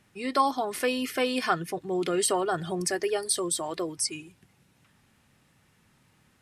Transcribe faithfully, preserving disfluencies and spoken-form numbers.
於多項非飛行服務隊所能控制的因素所導致